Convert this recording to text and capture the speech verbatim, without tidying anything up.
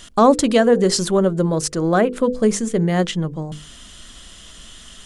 Altogether, this is one of the most delightful places imaginable.